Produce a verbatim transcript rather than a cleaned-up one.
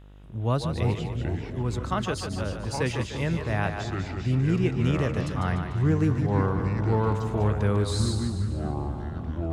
wasn't a, it was a conscious uh, decision in that the immediate need at the time really were, were for those